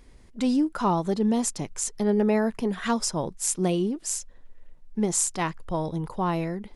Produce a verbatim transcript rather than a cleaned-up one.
Do you call the domestics in an American household slaves?" Miss Stackpole inquired.